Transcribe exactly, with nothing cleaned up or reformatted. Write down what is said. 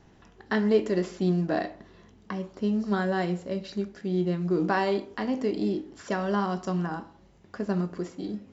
I'm late to the scene but I think mala is actually pretty damn good but I I like to eat 小辣 or 中辣 cause I'm a pussy